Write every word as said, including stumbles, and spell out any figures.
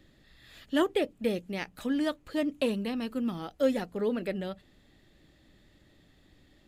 แล้วเด็กๆเนี่ยเขาเลือกเพื่อนเองได้ไหมคุณหมอเอออยากรู้เหมือนกันเนอะ